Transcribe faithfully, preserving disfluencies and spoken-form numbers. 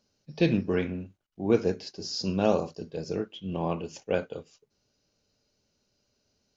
It didn't bring with it the smell of the desert nor the threat of